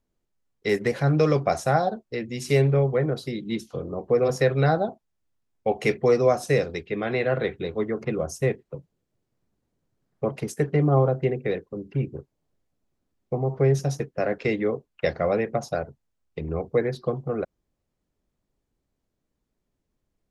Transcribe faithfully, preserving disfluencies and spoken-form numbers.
Es dejándolo pasar, es diciendo, bueno, sí, listo, no puedo hacer nada, o qué puedo hacer, de qué manera reflejo yo que lo acepto, porque este tema ahora tiene que ver contigo. ¿Cómo puedes aceptar aquello que acaba de pasar, que no puedes controlar?